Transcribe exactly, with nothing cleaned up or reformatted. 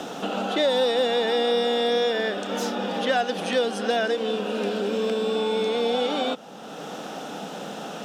Get, gelip gözlerimi